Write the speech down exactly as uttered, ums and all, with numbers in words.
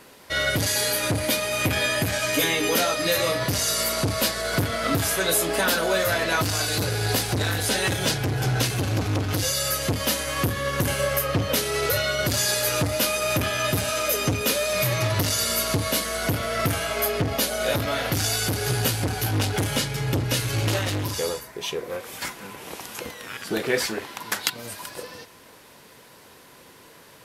Game, what up, nigga? I'm just feeling some kind of way right now, my nigga. You understand me? Yeah, man. Killer, good shit, man. Let's make history.